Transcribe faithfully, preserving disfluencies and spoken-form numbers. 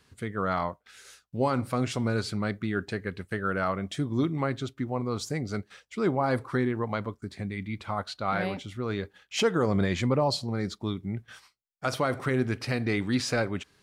figure out. One, functional medicine might be your ticket to figure it out. And two, gluten might just be one of those things. And it's really why I've created, wrote my book, The ten-Day Detox Diet, right. which is really a sugar elimination, but also eliminates gluten. That's why I've created the ten-Day Reset, which